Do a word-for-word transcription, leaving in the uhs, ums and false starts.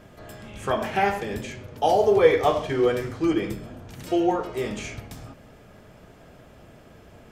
from half inch all the way up to and including four inch